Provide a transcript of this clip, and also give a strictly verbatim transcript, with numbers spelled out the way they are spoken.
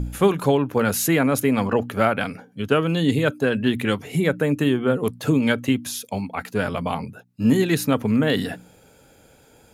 Full koll på det senaste inom rockvärlden. Utöver nyheter dyker det upp heta intervjuer och tunga tips om aktuella band. Ni lyssnar på mig,